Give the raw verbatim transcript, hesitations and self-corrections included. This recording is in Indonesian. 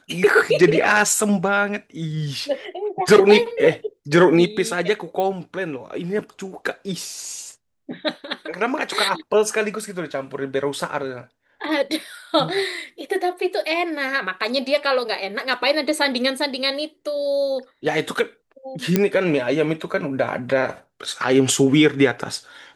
Ih, jadi asem banget. Ih, Enggak, jeruk nip eh enak. jeruk nipis Ih, aja aku komplain loh. Ini cuka. Ih. Kenapa nggak cuka apel sekaligus gitu dicampurin biar rusak artinya. aduh, itu tapi itu enak. Makanya dia kalau nggak enak, ngapain ada sandingan-sandingan itu? Ya itu kan gini kan mie ayam itu kan udah ada ayam suwir di atas.